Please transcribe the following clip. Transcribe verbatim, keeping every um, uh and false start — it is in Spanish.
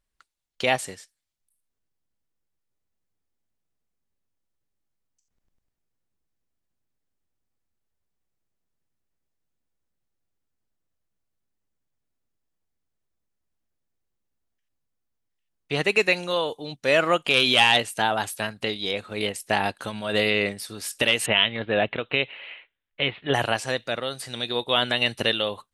¿Qué haces? Fíjate que tengo un perro que ya está bastante viejo y está como de en sus trece años de edad. Creo que es la raza de perros, si no me equivoco, andan entre los